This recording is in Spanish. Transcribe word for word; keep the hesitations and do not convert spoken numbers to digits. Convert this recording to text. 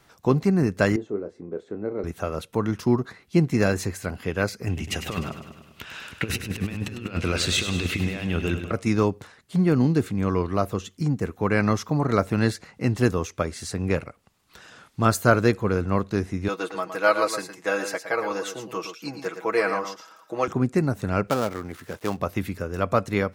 Contiene detalles sobre las inversiones realizadas por el Sur y entidades extranjeras en dicha zona. Recientemente, durante la sesión de fin de año del partido, Kim Jong-un definió los lazos intercoreanos como relaciones entre dos países en guerra. Más tarde, Corea del Norte decidió desmantelar las entidades a cargo de asuntos intercoreanos, como el Comité Nacional para la Reunificación Pacífica de la Patria